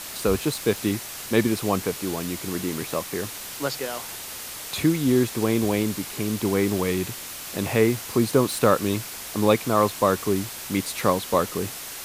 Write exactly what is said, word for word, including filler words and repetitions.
So it's just fifty. Maybe this one fifty-one, you can redeem yourself here. Let's go. Two years Dwayne Wayne became Dwayne Wade. And hey, please don't start me. I'm like Gnarls Barkley meets Charles Barkley.